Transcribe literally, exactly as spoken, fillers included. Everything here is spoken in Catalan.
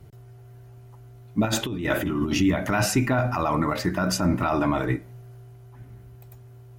Va estudiar filologia clàssica a la Universitat Central de Madrid.